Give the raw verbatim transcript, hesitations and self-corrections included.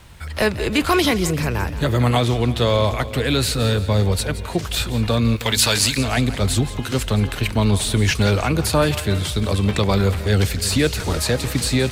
Äh, wie komme ich an diesen Kanal? Ja, wenn man also unter Aktuelles äh, bei WhatsApp guckt und dann Polizei Siegen eingibt als Suchbegriff, dann kriegt man uns ziemlich schnell angezeigt. Wir sind also mittlerweile verifiziert oder zertifiziert.